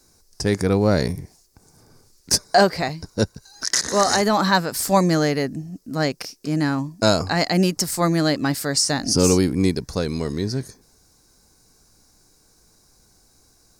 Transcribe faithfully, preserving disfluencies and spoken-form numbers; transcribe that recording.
Take it away. Okay. Well, I don't have it formulated, like, you know. Oh. I, I need to formulate my first sentence. So do we need to play more music?